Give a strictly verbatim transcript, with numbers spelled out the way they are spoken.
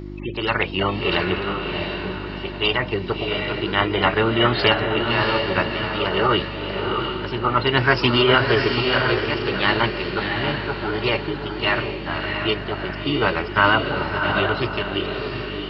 de que la región el año próximo. Se espera que el documento final de la reunión sea publicado durante el día de hoy. Las informaciones recibidas desde Costa Rica señalan que el documento podría criticar la reciente ofensiva lanzada por los guerrilleros izquierdistas